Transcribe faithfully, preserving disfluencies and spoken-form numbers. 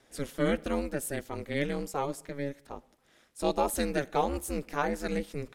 zur Förderung des Evangeliums ausgewirkt hat, so dass in der ganzen kaiserlichen